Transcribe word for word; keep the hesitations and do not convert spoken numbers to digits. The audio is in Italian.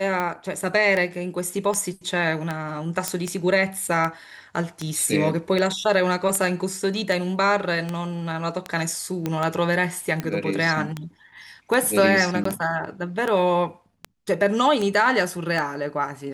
a- cioè, sapere che in questi posti c'è una- un tasso di sicurezza altissimo, che Sì, puoi lasciare una cosa incustodita in un bar e non la tocca nessuno, la troveresti anche dopo tre verissimo, anni. Questo è una verissimo. cosa davvero, cioè, per noi in Italia surreale quasi.